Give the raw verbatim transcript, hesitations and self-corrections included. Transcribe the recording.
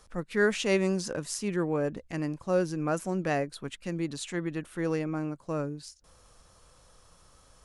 Procure shavings of cedar wood and enclose in muslin bags which can be distributed freely among the clothes.